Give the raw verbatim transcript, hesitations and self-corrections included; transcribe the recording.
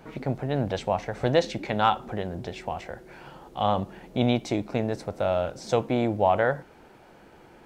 You can put it in the dishwasher. For this, you cannot put it in the dishwasher. Um, you need to clean this with a soapy water.